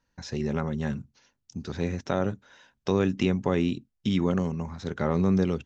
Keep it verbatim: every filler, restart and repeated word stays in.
las seis de la mañana. Entonces estar todo el tiempo ahí y bueno, nos acercaron donde los